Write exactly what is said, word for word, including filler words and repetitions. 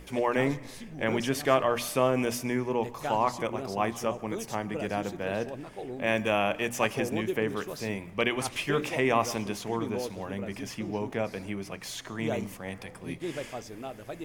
morning, and we just got our son this new little clock that like lights up when it's time to get out of bed, and uh, it's like his new favorite thing. But it was pure chaos and disorder this morning because he woke up and he was like screaming frantically.